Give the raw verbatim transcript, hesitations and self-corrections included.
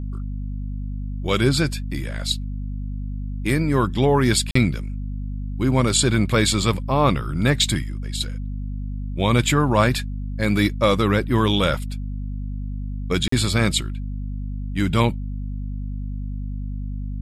"What is it?" he asked. "In your glorious kingdom, we want to sit in places of honor next to you," they said. "One at your right and the other at your left." But Jesus answered, "You don't